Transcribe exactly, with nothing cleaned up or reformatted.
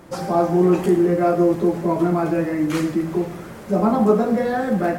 Fast bowler खेलने का तो तो प्रॉब्लम आ जाएगा इंडियन टीम को। ज़माना बदल गया है, बैट